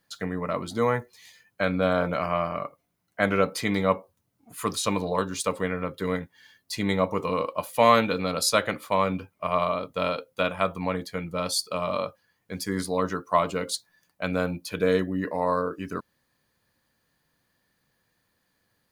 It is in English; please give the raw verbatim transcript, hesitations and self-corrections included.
It's going to be what I was doing. And then uh, ended up teaming up for the, some of the larger stuff we ended up doing, teaming up with a, a fund and then a second fund uh, that, that had the money to invest uh, into these larger projects. And then today we are either